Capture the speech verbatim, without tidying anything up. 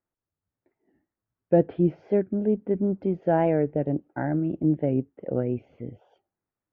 But he certainly didn't desire that an army invade the oasis.